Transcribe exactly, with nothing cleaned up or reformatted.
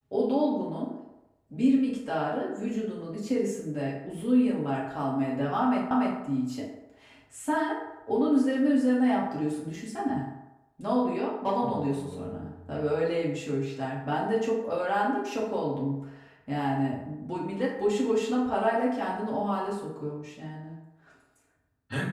O dolgunun bir miktarı vücudunun içerisinde uzun yıllar kalmaya devam, et, devam ettiği için sen onun üzerine üzerine yaptırıyorsun. Düşünsene. Ne oluyor? Balon oluyorsun sonra. Tabii öyleymiş o işler. Ben de çok öğrendim, şok oldum. Yani bu millet boşu boşuna parayla kendini o hale sokuyormuş yani.